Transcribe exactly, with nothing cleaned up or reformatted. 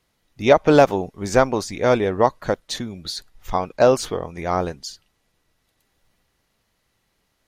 The upper level resembles the earlier rock-cut tombs found elsewhere on the islands.